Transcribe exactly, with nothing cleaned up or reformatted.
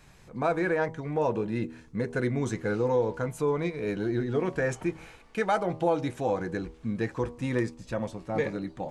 ma avere anche un modo di mettere in musica le loro canzoni e i loro testi che vada un po' al di fuori del, del cortile, diciamo, soltanto dell'hip hop.